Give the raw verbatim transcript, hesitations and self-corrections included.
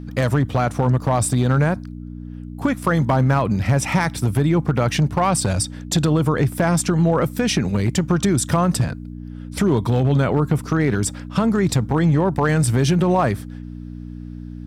every platform across the internet? QuickFrame by Mountain has hacked the video production process to deliver a faster, more efficient way to produce content. Through a global network of creators hungry to bring your brand's vision to life,